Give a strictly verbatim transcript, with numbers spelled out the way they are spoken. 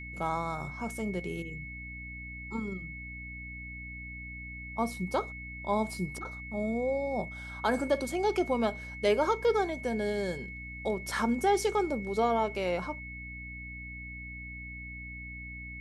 그러니까 학생들이 음. 아, 진짜? 아, 진짜? 어. 아니, 근데 또 생각해보면 내가 학교 다닐 때는 어, 잠잘 시간도 모자라게